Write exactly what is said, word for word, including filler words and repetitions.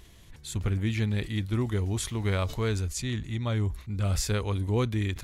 su predviđene i druge usluge, a koje za cilj imaju da se odgodi